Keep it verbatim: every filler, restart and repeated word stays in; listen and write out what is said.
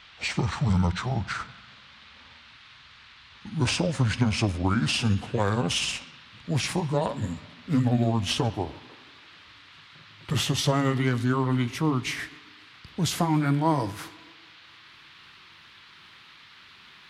especially in the church. The selfishness of race and class was forgotten in the Lord's Supper. The society of the early church was found in love.